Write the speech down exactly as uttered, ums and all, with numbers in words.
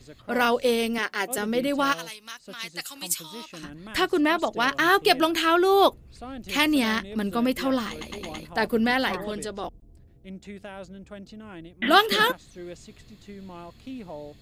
เราเองอ่ะอาจจะไม่ได้ว่าอะไรมากมายแต่เขาไม่ชอบถ้าคุณแม่บอกว่าอ้าวเก็บรองเท้าลูกแค่เนี้ยมันก็ไม่เท่าไหร่แต่คุณแม่หลายคนจะบอกรองเท้า